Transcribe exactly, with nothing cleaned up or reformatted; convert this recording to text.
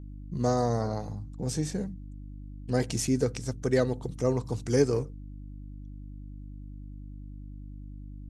más, ¿cómo se dice? Más exquisitos, quizás podríamos comprar unos completos.